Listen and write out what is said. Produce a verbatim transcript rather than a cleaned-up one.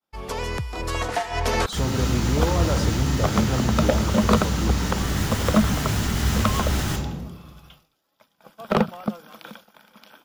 Sobrevivió a la Segunda Guerra Mundial como soviético.